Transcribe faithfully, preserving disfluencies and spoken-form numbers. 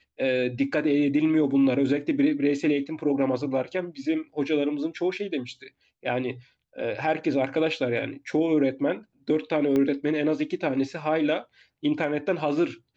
e, dikkat edilmiyor bunlar. Özellikle bireysel eğitim programı hazırlarken bizim hocalarımızın çoğu şey demişti. Yani e, herkes arkadaşlar yani çoğu öğretmen, dört tane öğretmenin en az iki tanesi hala internetten hazır